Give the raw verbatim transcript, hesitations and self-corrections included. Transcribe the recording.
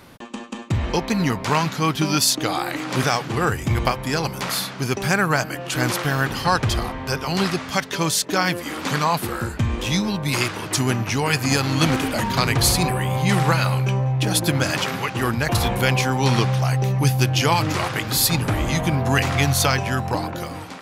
Open your Bronco to the sky without worrying about the elements with a panoramic, transparent hardtop that only the Putco Skyview can offer. You will be able to enjoy the unlimited iconic scenery year-round. Just imagine what your next adventure will look like with the jaw-dropping scenery you can bring inside your Bronco.